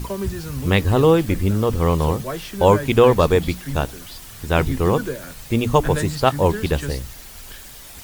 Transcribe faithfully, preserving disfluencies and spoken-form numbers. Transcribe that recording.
মেঘালয় বিভিন্ন ধৰণৰ অৰ্কিডৰ বাবে বিখ্যাত, যাৰ ভিতৰত তিনিশ পঁচিশটা অৰ্কিড আছে।